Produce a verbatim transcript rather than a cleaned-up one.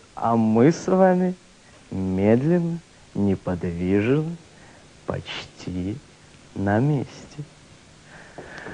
А мы с вами медленно, неподвижно, почти на месте.